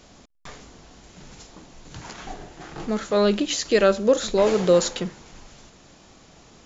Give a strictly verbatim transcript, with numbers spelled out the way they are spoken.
морфологический разбор слова доски